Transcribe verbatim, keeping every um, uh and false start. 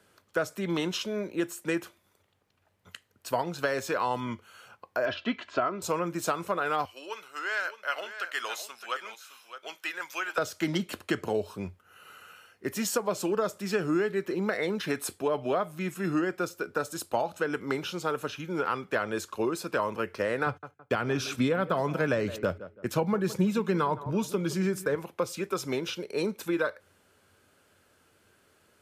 dass die Menschen jetzt nicht zwangsweise am erstickt sind, sondern die sind von einer hohen Höhe heruntergelassen worden und denen wurde das Genick gebrochen. Jetzt ist es aber so, dass diese Höhe nicht immer einschätzbar war, wie viel Höhe das, das, das braucht, weil Menschen sind verschieden. Der eine ist größer, der andere kleiner, der eine ist schwerer, der andere leichter. Jetzt hat man das nie so genau gewusst und es ist jetzt einfach passiert, dass Menschen entweder